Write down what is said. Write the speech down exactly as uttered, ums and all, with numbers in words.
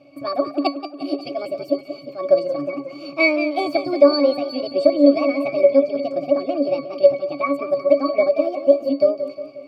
Pardon. Je vais commencer tout de suite, il faudra me corriger sur internet. Euh, et surtout dans les actus les plus chaudes, une nouvelle hein, qui s'appelle Le Pneu qui voulait être fait dans le même univers, avec les Pokémon Qatar, ce que vous pouvez trouver dans le recueil des Utos.